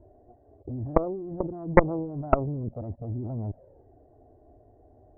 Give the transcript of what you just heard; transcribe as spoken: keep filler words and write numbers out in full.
Izraeli izabrao Boga je važniji pored pozivanja